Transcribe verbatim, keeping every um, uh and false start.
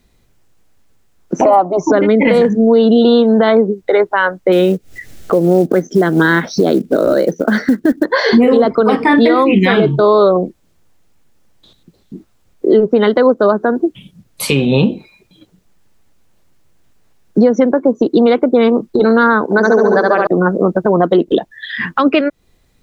O sea, visualmente es muy linda, es interesante, como pues la magia y todo eso. Y la conexión sobre todo. ¿El final te gustó bastante? Sí. Yo siento que sí, y mira que tienen, tiene una, una segunda parte, una, una segunda película. Aunque